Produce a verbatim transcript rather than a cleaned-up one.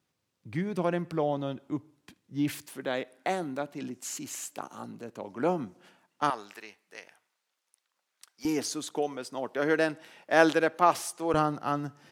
Gud har en plan och en uppgift för dig ända till ditt sista andetag. Glöm aldrig det. Jesus kommer snart. Jag hörde en äldre pastor, han, han